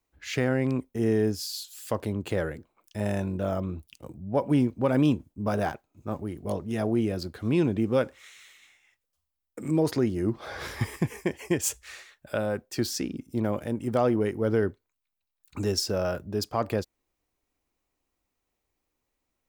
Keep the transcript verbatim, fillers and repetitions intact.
Sharing is fucking caring. And um, what we, what I mean by that, not we, well, yeah, we as a community, but mostly you, is uh, to see, you know, and evaluate whether this uh, this podcast